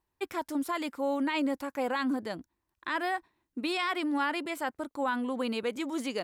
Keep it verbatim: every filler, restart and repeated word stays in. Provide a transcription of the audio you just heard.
बे खाथुमसालिखौ नायनो थाखाय रां होदों, आरो बे आरिमुआरि बेसादफोरखौ आं लुबैनाय बायदि बुजिगोन।